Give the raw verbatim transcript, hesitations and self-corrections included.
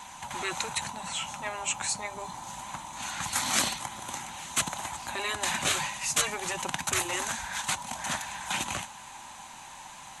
Батутик наш, немножко снегу. Колено, снега где-то по колено.